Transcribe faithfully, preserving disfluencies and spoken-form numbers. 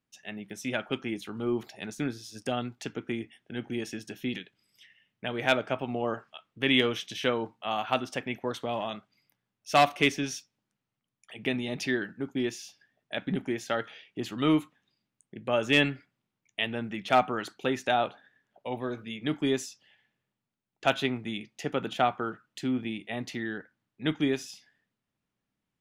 and you can see how quickly it's removed, and as soon as this is done, typically the nucleus is defeated. Now we have a couple more videos to show uh, how this technique works well on soft cases. Again, the anterior nucleus, epinucleus, sorry, is removed. We buzz in, and then the chopper is placed out over the nucleus, touching the tip of the chopper to the anterior nucleus.